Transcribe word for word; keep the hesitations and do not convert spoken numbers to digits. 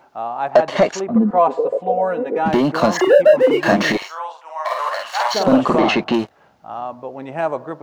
Uh, I've had to sleep across the floor in the guy's dorm to keep them from getting the girls' dorm. Uh, but when you have a group of